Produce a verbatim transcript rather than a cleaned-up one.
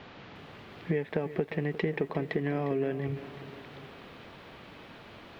We have the opportunity to continue our learning.